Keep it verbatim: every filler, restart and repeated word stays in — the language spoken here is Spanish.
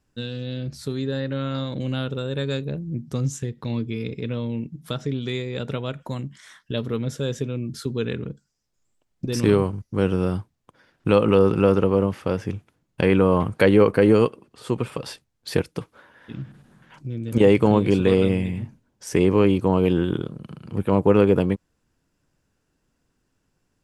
eh, su vida era una verdadera caca, entonces como que era un- fácil de atrapar con la promesa de ser un superhéroe, de Sí, nuevo. bo, verdad. Lo, lo, lo atraparon fácil. Ahí lo cayó, cayó súper fácil, ¿cierto? Sí, Y literal, ahí como como que que súper rapidito. le... Sí, pues, y como que el... Porque me acuerdo que también